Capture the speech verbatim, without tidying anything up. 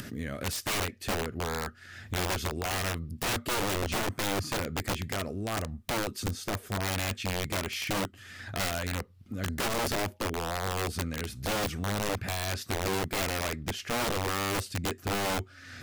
you know, aesthetic to it where, you know, there's a lot of ducking and jumping uh, because you've got a lot of bullets and stuff flying at you. You got to shoot, uh, you know, guns off the walls, and there's dudes running past, and you've got to like destroy the walls to get through.